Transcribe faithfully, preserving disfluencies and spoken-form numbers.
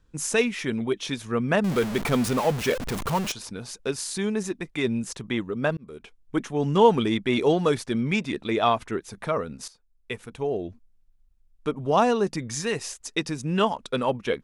Sensation which is remembered becomes an object of consciousness as soon as it begins to be remembered, which will normally be almost immediately after its occurrence, if at all. But while it exists, it is not an object